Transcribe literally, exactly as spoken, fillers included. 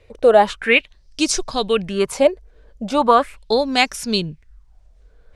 যুক্তরাষ্ট্রের কিছু খবর দিয়েছেন জুবফ ও ম্যাক্সমিন।